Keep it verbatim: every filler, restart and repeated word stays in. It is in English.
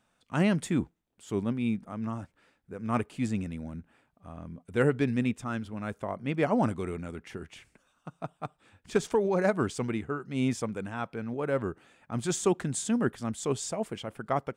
I am too. So let me, I'm not, I'm not accusing anyone. Um, there have been many times when I thought, maybe I want to go to another church. Just for whatever. Somebody hurt me, something happened, whatever. I'm just so consumer because I'm so selfish. I forgot the